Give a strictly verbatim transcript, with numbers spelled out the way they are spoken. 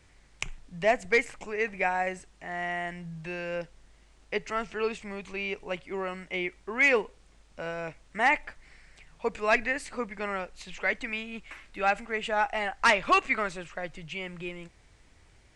that's basically it, guys, and uh, it runs really smoothly like you're on a real uh, Mac. Hope you like this. Hope you're gonna subscribe to me, to iPhone Croatia, and I hope you're gonna subscribe to G M Gaming.